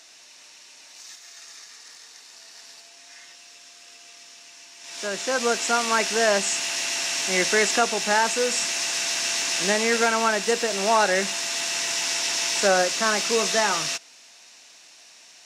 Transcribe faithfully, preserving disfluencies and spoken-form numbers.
So it should look something like this in your first couple passes, and then you're going to want to dip it in water so it kind of cools down.